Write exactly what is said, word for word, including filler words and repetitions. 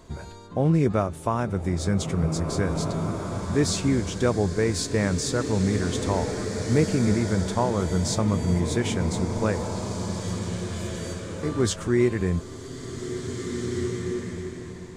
Only about five of these instruments exist. This huge double bass stands several meters tall, making it even taller than some of the musicians who play it. It was created in